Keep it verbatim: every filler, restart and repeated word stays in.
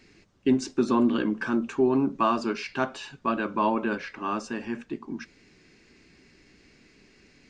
Insbesondere im Kanton Basel-Stadt war der Bau der Straße heftig umstritten.